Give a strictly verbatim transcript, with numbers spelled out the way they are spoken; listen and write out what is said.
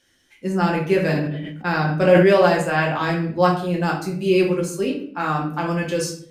is not a given. Um, but I realize that I'm lucky enough to be able to sleep. Um, I want to just